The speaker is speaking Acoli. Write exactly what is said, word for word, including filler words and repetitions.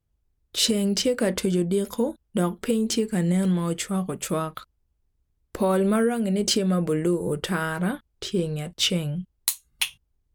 Ceng tye ka tujo diko dok piny tye ka nen ma ocwak ocwak. Pol ma rangine tye ma bulu otara tye inget ceng.